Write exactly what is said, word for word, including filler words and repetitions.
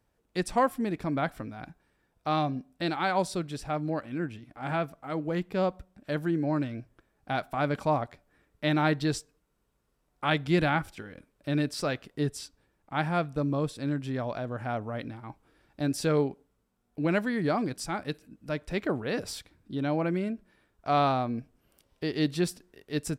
it's hard for me to come back from that. Um, and I also just have more energy. I have, I wake up every morning at five o'clock and I just, I get after it. And it's like, it's, I have the most energy I'll ever have right now. And so whenever you're young, it's not, it's like, take a risk. You know what I mean? Um, it, it just, it's a,